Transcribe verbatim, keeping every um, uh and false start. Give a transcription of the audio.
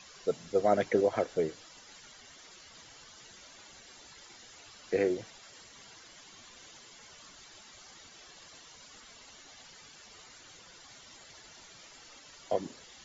ده, ده معنى الكذبة حرفيا. ايه هي؟ أم